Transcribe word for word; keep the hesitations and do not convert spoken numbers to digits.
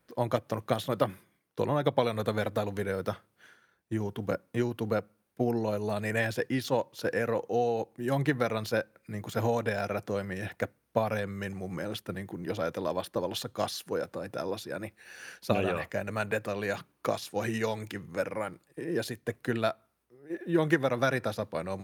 on katsonut kans noita, tuolla on aika paljon noita vertailuvideoita YouTube, YouTube-pulloillaan, niin eihän se iso se ero ole. Jonkin verran se, niin kuin se H D R toimii ehkä paremmin mun mielestä, niin kuin jos ajatellaan vastaavallassa kasvoja tai tällaisia, niin saadaan no ehkä enemmän detaljia kasvoihin jonkin verran. Ja sitten kyllä jonkin verran väritasapaino on